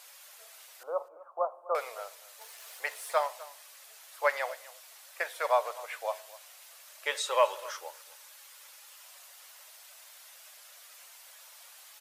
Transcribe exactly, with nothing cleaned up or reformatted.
L'heure du choix sonne. Médecin, soignant, quel sera votre choix? Quel sera votre choix?